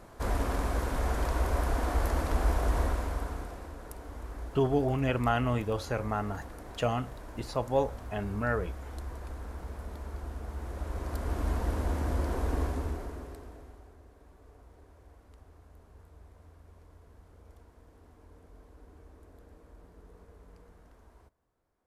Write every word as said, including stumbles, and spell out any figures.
Tuvo un hermano y dos hermanas, John, Isabel y Mary.